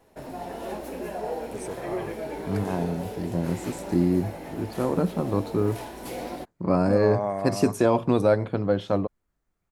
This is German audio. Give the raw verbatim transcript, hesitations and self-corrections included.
Nein, Digga, es ist die Britta oder Charlotte. Weil, hätte ich Ah, jetzt ja auch nur sagen können, weil Charlotte